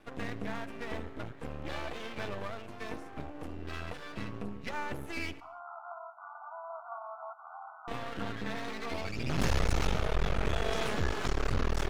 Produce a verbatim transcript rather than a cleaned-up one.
Déjate, ya dímelo antes. Ya sí. No tengo dinero.